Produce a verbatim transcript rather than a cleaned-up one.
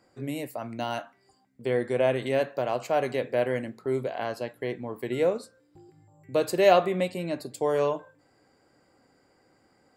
me if I'm not very good at it yet, but I'll try to get better and improve as I create more videos. But today I'll be making a tutorial